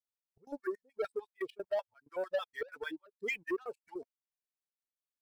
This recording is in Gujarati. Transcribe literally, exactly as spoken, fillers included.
હું બિલ્ડિંગ એસોસિએશનના ભંડોળના ગેરવહીવટથી નિરાશ છું.